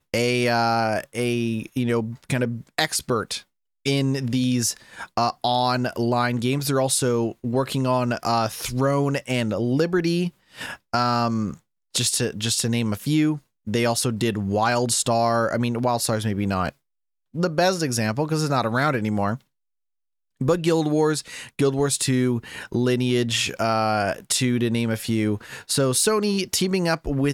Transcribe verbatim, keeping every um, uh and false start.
a uh, a you know kind of expert in these uh, online games. They're also working on uh, Throne and Liberty, um, just to just to name a few. They also did WildStar. I mean, WildStar's maybe not the best example because it's not around anymore. But Guild Wars, Guild Wars two, Lineage uh, two, to name a few. So Sony teaming up with